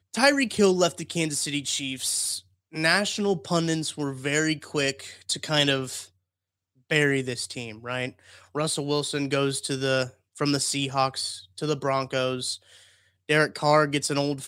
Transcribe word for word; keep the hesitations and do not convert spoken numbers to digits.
Tyreek Hill left the Kansas City Chiefs. National pundits were very quick to kind of bury this team, right? Russell Wilson goes to the from the Seahawks to the Broncos. Derek Carr gets an old